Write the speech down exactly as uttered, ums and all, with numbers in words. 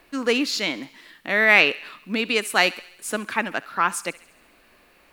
All right, maybe it's like some kind of acrostic